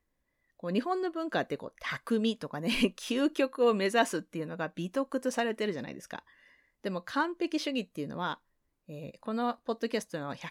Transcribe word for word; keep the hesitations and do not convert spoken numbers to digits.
こう日本の文化ってこう匠とかね、究極を目指すっていうのが美徳とされてるじゃないですか。でも完璧主義っていうのは、えー、このポッドキャストのひゃ